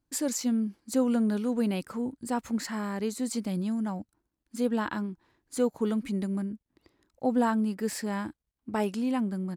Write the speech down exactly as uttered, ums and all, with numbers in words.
बोसोरसिम जौ लोंनो लुबैनायखौ जाफुंसारै जुजिनायनि उनाव जेब्ला आं जौखौ लोंफिनदोंमोन, अब्ला आंनि गोसोआ बायग्लिलांदोंमोन।